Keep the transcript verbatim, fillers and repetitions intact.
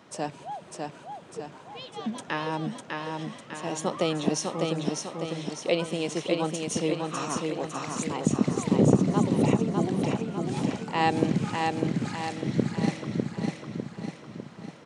to, to, to. Um, um, so it's not dangerous, not dangerous, not dangerous. The only thing is if you wanted to, wanted to, wanted to have nice, nice, nice. Another very, another very, um, um, um.